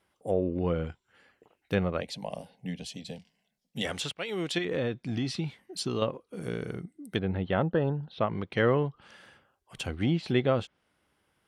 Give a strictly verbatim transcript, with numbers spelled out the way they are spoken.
Og øh, den er der ikke så meget nyt at sige til. Jamen, så springer vi jo til, at Lizzie sidder øh, ved den her jernbane sammen med Carol, og Tyrese ligger